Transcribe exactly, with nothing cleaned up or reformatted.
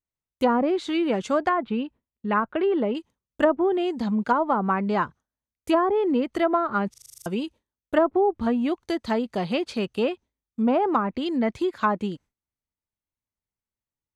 ત્યારે શ્રી યશોદાજી લાકડી લઈ પ્રભુને ધમકાવવા માંડ્યા, ત્યારે નેત્રમાં આંસુ આવી પ્રભુ ભયયુક્ત થઈ કહે છે કે, મેં માટી નથી ખાધી.